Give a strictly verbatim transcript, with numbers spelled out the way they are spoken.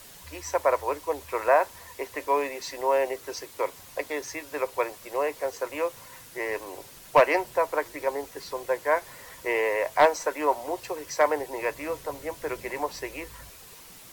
quizá para poder controlar este COVID diecinueve en este sector. Hay que decir, de los cuarenta y nueve que han salido, eh, cuarenta prácticamente son de acá. Eh, han salido muchos exámenes negativos también, pero queremos seguir